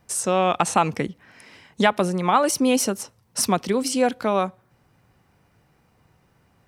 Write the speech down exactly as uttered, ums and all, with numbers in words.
с осанкой. Я позанималась месяц, смотрю в зеркало,